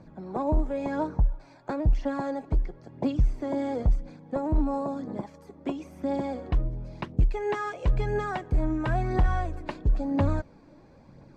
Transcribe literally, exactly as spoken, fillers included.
I'm over you. I'm trying to pick up the pieces. No more left to be said. You cannot, you cannot dim my light. You cannot